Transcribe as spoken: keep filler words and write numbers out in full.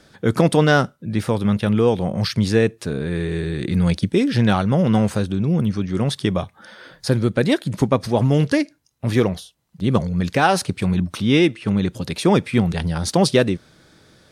Quand on a des forces de maintien de l'ordre en chemisette et non équipées, généralement, on a en face de nous un niveau de violence qui est bas. Ça ne veut pas dire qu'il ne faut pas pouvoir monter en violence. On dit, ben, on met le casque, et puis on met le bouclier, et puis on met les protections, et puis en dernière instance, il y a des